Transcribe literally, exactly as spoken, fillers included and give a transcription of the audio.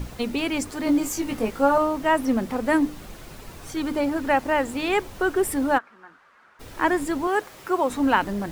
बे रेस्टुरेन्टनि सिबिथायखौ गाज्रि मोनथारदों। सिबिथाय होग्राफ्रा जेबो गोसो होआखैमोन आरो जोबोद गोबाव सम लादोंमोन।